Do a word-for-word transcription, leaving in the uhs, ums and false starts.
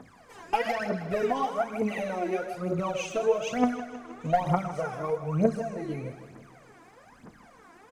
اگر به ما هم این عنایت رو داشته باشن ما هم زهراگونه زندگی میکنیم.